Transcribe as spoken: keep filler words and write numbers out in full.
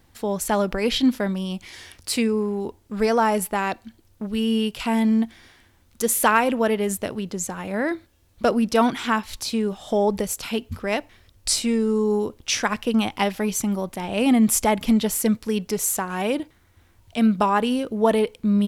full celebration for me to realize that we can decide what it is that we desire, but we don't have to hold this tight grip to tracking it every single day, and instead can just simply decide, embody what it means